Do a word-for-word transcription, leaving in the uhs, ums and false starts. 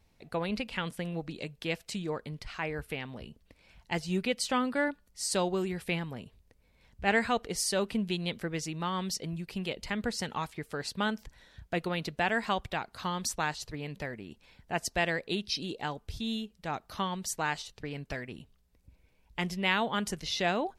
Going to counseling will be a gift to your entire family. As you get stronger, so will your family. BetterHelp is so convenient for busy moms, and you can get ten percent off your first month by going to betterhelp.com slash 3 and 30. That's betterhelp.com slash 3 and 30. And now onto the show.